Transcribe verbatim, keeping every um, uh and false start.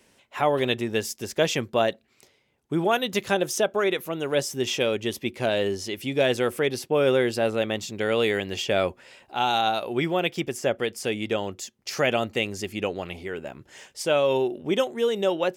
how we're going to do this discussion, but we wanted to kind of separate it from the rest of the show just because if you guys are afraid of spoilers, as I mentioned earlier in the show, uh, we want to keep it separate so you don't tread on things if you don't want to hear them. So we don't really know what